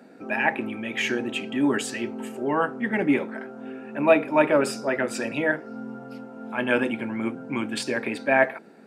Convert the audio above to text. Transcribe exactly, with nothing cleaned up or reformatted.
back and you make sure that you do or save before, you're going to be okay. And like like I was like I was saying here, I know that you can remove move the staircase back.